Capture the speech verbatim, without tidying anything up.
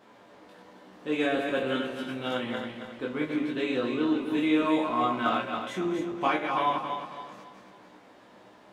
Hey guys, Veteran fifty-nine here. I'm going to bring you today a little video on uh, two bike pump